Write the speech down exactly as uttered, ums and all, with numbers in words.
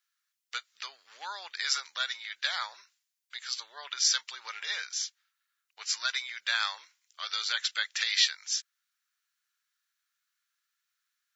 But the world isn't letting you down because the world is simply what it is. What's letting you down are those expectations.